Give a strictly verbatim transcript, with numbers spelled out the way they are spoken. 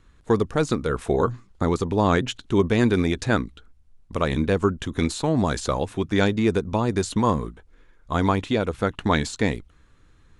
For the present, therefore, I was obliged to abandon the attempt, but I endeavoured to console myself with the idea that by this mode I might yet effect my escape.